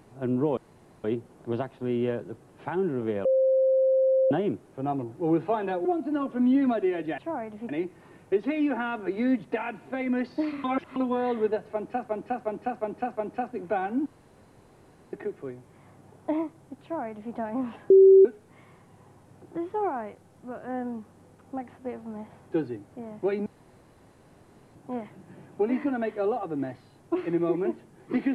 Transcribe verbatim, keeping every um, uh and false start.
And Roy was actually uh, the founder of A L name. Phenomenal. Well, we'll find out. I want to know from you, my dear Jack. Sure. Is here you have a huge dad, famous all the world with a fantastic, fantastic, fantastic, fantastic, fantastic band. To cook for you. I tried a few times. It's all right, but um, makes a bit of a mess. Does he? Yeah. Well, he... Yeah. Well, he's going to make a lot of a mess in a moment. Because